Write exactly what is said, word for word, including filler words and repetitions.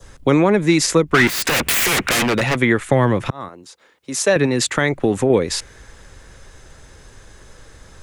When one of these slippery steps shook under the heavier form of Hans, he said in his tranquil voice,